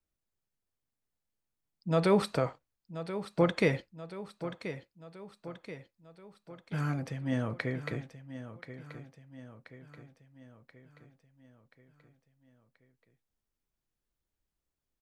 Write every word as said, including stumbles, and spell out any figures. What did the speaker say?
¿No te gusta? ¿No te gusta? ¿Por qué? ¿No te gusta? ¿Por qué? ¿No te gusta? ¿Por qué? ¿No te gusta? ¿Por qué? Ah, no tienes miedo, ok, ok. No tienes miedo, ok, ok. No tienes miedo, ok, ok. No tienes miedo, ok, ok. No tienes miedo, ok, ok.